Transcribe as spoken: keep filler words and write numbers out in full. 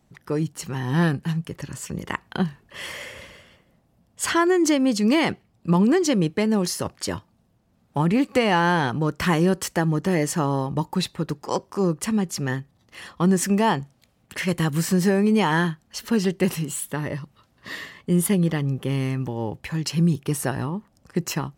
거 있지만 함께 들었습니다. 사는 재미 중에 먹는 재미 빼놓을 수 없죠. 어릴 때야 뭐 다이어트다 뭐다 해서 먹고 싶어도 꾹꾹 참았지만 어느 순간 그게 다 무슨 소용이냐 싶어질 때도 있어요. 인생이라는 게 뭐 별 재미 있겠어요? 그렇죠?